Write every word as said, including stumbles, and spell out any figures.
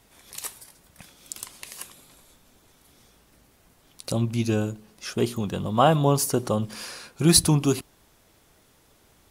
Dann wieder die Schwächung der normalen Monster, dann Rüstung durch